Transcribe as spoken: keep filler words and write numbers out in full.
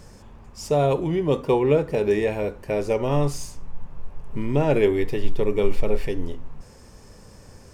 sa umima Kaolack aɗa yaha Casamance ma rewe taci torgal Farafeññe